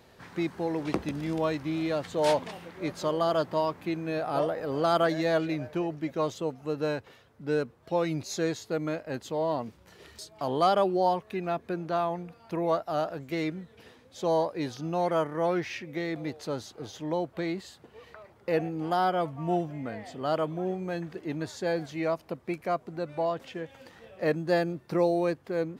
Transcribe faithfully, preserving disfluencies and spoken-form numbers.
People with the new ideas, so it's a lot of talking, a lot of yelling too because of the, the point system and so on. A lot of walking up and down through a, a game, so it's not a rush game, it's a, a slow pace. And a lot of movements, a lot of movement in the sense you have to pick up the bocce and then throw it and